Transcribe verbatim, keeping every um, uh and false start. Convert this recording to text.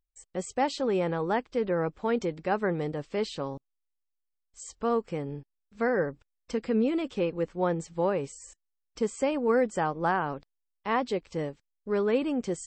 especially an elected or appointed government official. Spoken. Verb. To communicate with one's voice. To say words out loud. Adjective. Relating to